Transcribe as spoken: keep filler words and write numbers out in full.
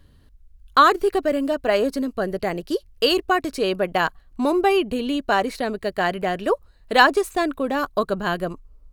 ఆర్థికపరంగా ప్రయోజనం పొందటానికి ఏర్పాటు చేయబడ్డ ముంబై ఢిల్లీ పారిశ్రామిక కారిడార్లో రాజస్థాన్ కూడా ఒక భాగం.